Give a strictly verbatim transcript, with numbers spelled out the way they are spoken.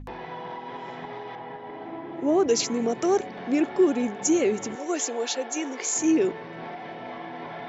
Лодочный мотор Меркурий девять, восемь лошадиных сил.